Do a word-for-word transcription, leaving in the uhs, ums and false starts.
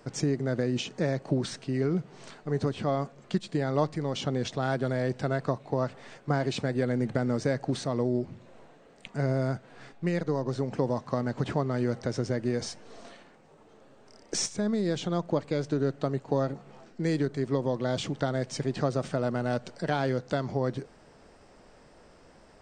A cég neve is é kú Skill, amit hogyha kicsit ilyen latinosan és lágyan ejtenek, akkor már is megjelenik benne az é kú szaló. Miért dolgozunk lovakkal, meg hogy honnan jött ez az egész? Személyesen akkor kezdődött, amikor négy-öt év lovaglás után egyszer így hazafele menet rájöttem, hogy